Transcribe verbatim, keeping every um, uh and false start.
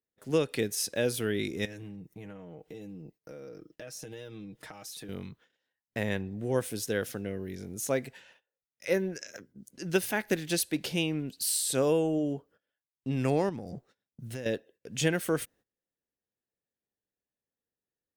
look, it's Ezri in, you know, in uh, S and M costume, and Worf is there for no reason. It's like, and the fact that it just became so normal that Jennifer